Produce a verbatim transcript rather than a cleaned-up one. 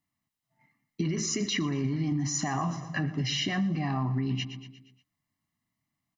It is situated in the south of the Chiemgau region.